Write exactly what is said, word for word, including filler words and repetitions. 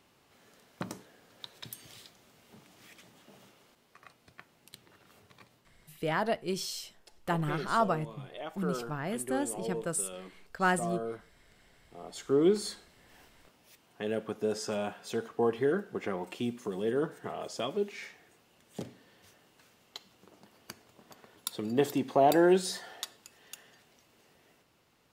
Werde ich danach okay, so, arbeiten. Uh, Und ich weiß das, ich habe das quasi star, uh, screws. I end up with this uh, circuit board here, which I will keep for later uh, salvage. Some nifty platters.